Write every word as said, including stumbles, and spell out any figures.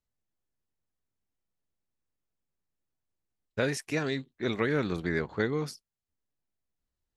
¿Sabes qué? A mí el rollo de los videojuegos